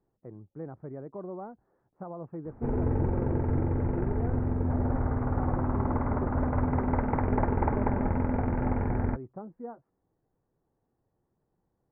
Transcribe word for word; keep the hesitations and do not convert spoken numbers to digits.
en plena Feria de Córdoba, sábado seis de julio. A distancia